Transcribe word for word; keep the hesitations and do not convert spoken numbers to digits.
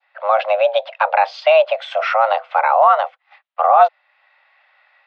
Можно видеть образцы этих сушеных фараонов просто